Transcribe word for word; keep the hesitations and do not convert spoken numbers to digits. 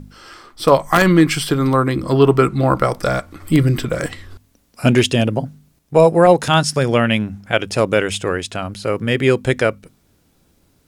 So I'm interested in learning a little bit more about that even today. Understandable. Well, we're all constantly learning how to tell better stories, Tom. So maybe you'll pick up